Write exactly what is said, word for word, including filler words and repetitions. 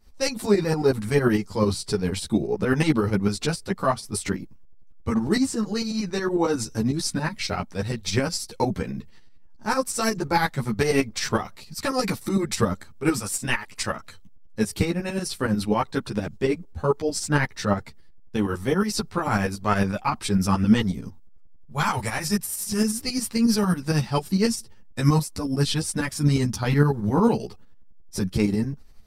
Thankfully, they lived very close to their school. Their neighborhood was just across the street. But recently, there was a new snack shop that had just opened outside the back of a big truck. It's kind of like a food truck, but it was a snack truck. As Caden and his friends walked up to that big purple snack truck, they were very surprised by the options on the menu. Wow, guys, it says these things are the healthiest and most delicious snacks in the entire world, said Caden.